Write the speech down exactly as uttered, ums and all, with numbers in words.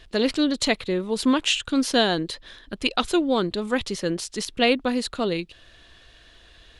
The little detective was much concerned at the utter want of reticence displayed by his colleague.